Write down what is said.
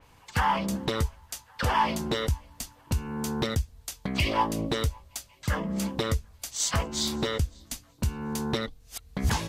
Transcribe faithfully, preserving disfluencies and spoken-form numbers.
eins, drei, vier, fünf, sechs.